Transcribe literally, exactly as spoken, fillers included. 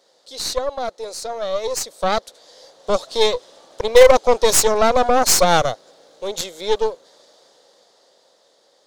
O que chama a atenção é esse fato, porque primeiro aconteceu lá na Moaçara, um indivíduo